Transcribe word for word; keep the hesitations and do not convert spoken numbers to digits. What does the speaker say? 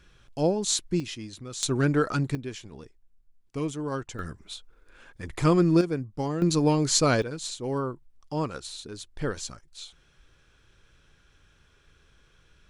All species must surrender unconditionally. Those are our terms, and come and live in barns alongside us or on us as parasites.